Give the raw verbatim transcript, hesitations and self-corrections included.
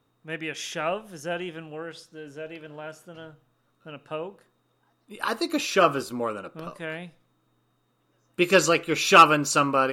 Maybe a shove? Is that even worse? Is that even less than a than a poke? I think a shove is more than a poke. Okay. Because, like, you're shoving somebody,